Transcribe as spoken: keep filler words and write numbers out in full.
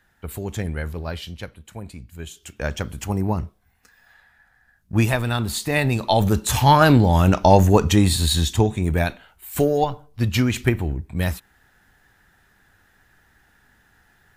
chapter fourteen, Revelation chapter twenty, verse uh, chapter twenty-one. We have an understanding of the timeline of what Jesus is talking about for the Jewish people. Matthew